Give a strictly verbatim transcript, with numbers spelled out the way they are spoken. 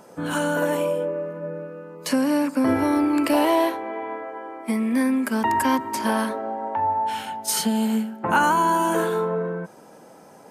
두고온 게 있는 것 같아. 지 아